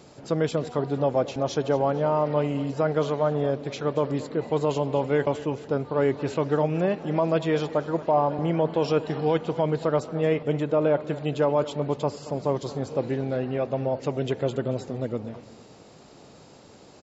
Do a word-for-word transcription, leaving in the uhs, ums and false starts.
Co miesiąc koordynować nasze działania, no i zaangażowanie tych środowisk pozarządowych osób w ten projekt jest ogromny i mam nadzieję, że ta grupa, mimo to, że tych uchodźców mamy coraz mniej, będzie dalej aktywnie działać, no bo czasy są cały czas niestabilne i nie wiadomo, co będzie każdego następnego dnia.